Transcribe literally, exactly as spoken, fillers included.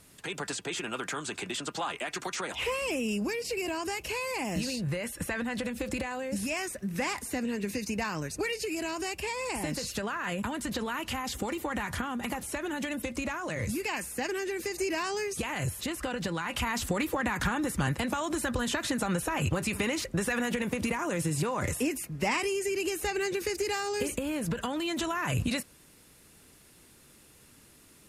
Paid participation and other terms and conditions apply. Actroport Trail. Hey, where did you get all that cash? You mean this seven hundred fifty dollars? Yes, that seven hundred fifty dollars. Where did you get all that cash? Since it's July, I went to July Cash forty-four dot com and got seven hundred fifty dollars. You got seven hundred fifty dollars? Yes. Just go to July Cash forty-four dot com this month and follow the simple instructions on the site. Once you finish, the seven hundred fifty dollars is yours. It's that easy to get seven hundred fifty dollars? It is, but only in July. You just...